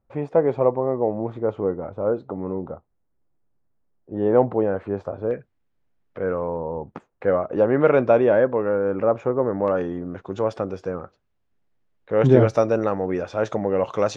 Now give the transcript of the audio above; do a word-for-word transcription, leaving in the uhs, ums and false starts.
Fiesta que solo ponga como música sueca, ¿sabes? Como nunca. Y he ido a un puñado de fiestas, ¿eh? Pero, pff, qué va. Y a mí me rentaría, ¿eh? Porque el rap sueco me mola y me escucho bastantes temas. Creo que estoy Ya. bastante en la movida, ¿sabes? Como que los clásicos.